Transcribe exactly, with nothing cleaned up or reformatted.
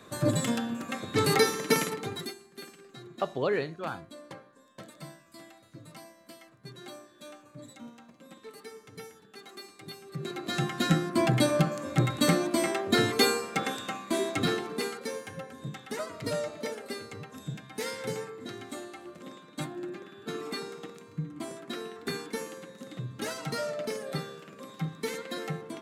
啊，《博人传》。